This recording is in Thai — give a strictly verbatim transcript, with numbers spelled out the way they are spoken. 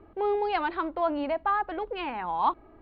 มึงมึงอย่ามาทำตัวงี้ได้ป้าเป็นลูกแง่หรอ